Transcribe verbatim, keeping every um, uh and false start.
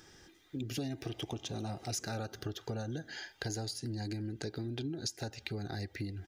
ብዙ አይነት ፕሮቶኮሎች አለ አስከ አራት ፕሮቶኮል አለ ከዛ ውስጥ እኛ ጋር የምንጠቀመው ምንድነው ስታቲክ የሆነ አይፒ ነው